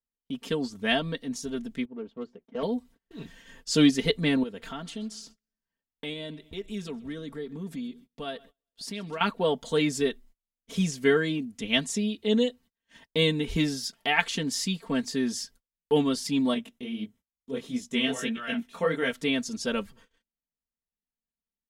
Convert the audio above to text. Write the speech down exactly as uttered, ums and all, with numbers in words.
he kills them instead of the people they're supposed to kill. Hmm. So he's a hitman with a conscience. And it is a really great movie, but Sam Rockwell plays it, he's very dancey in it, and his action sequences almost seem like a like he's dancing choreographed. and choreographed dance instead of